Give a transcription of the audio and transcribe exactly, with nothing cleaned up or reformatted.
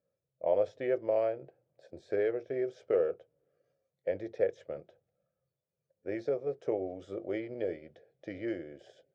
honesty of mind, sincerity of spirit, and detachment. These are the tools that we need to use